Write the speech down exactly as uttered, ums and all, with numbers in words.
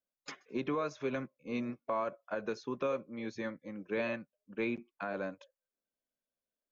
It was filmed in part at the Sootha Museum in Grand Island.